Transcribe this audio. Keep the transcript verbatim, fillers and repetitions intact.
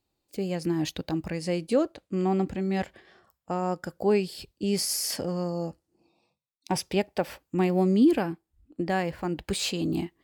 Я знаю, что там произойдет, но, например, а, какой из э, аспектов моего мира, да, и фан-допущения